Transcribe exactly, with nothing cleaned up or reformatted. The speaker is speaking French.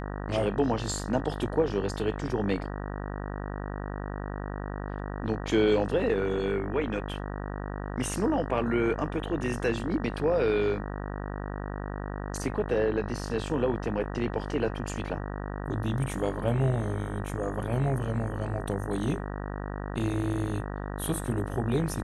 J'aurais Ouais. beau manger s n'importe quoi, je resterai toujours maigre. Donc heu, en vrai, heu, why not? Mais sinon là, on parle, heu, un peu trop des États-Unis, mais toi, heu, c'est quoi ta la destination là où tu aimerais te téléporter là, tout de suite là? Au début, tu vas vraiment, heu, tu vas vraiment, vraiment, vraiment t'envoyer et sauf que le problème, c'est